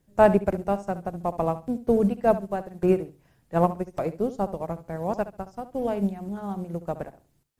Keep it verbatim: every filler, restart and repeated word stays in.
tadi perintasan tanpa palang pintu di Kabupaten Diri. Dalam peristiwa itu, satu orang tewas serta satu lainnya mengalami luka berat.